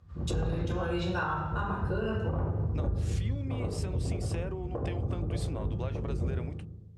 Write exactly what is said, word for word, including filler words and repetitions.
de, de um original. Ah, bacana, pô. Não, filme, sendo sincero, eu não tenho tanto isso não. A dublagem brasileira é muito